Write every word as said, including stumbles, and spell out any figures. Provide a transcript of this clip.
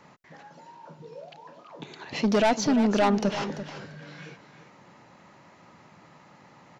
Федерация мигрантов.